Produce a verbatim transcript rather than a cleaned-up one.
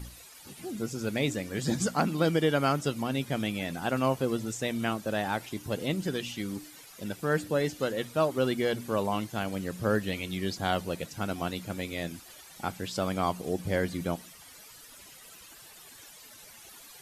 This is amazing. There's just unlimited amounts of money coming in. I don't know if it was the same amount that I actually put into the shoe in the first place, but it felt really good for a long time when you're purging and you just have like a ton of money coming in after selling off old pairs you don't